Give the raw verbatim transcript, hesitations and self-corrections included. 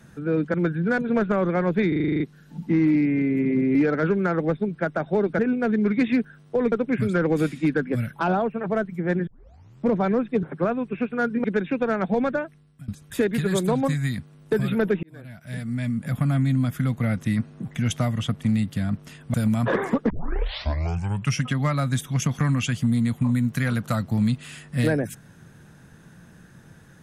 κάνουμε τις δυνάμεις μας να οργανωθεί οι, οι εργαζόμενοι να εργαστούν κατά χώρο, θέλει να δημιουργήσει όλο και το πίσω την εργοδοτική τέτοια. Ωραία. Αλλά όσον αφορά την κυβέρνηση, προφανώς και θα κλάδω τους ώστε να αντιμετωπίσουν περισσότερα αναχώματα σε επίπεδο νόμων και τη συμμετοχή. Ε, με, έχω ένα μήνυμα φιλοκράτη, ο κύριος Σταύρος από την Νίκαια. Θέμα. Θα το ρωτήσω κι εγώ, αλλά δυστυχώς ο χρόνος έχει μείνει, έχουν μείνει τρία λεπτά ακόμη. Ε, ναι, ναι.